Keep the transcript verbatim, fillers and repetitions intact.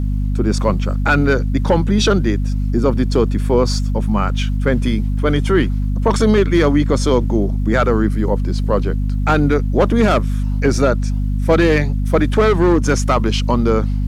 to this contract. And uh, the completion date is of the thirty-first of March twenty twenty-three. Approximately a week or so ago, we had a review of this project. And uh, what we have is that for the for the twelve roads established under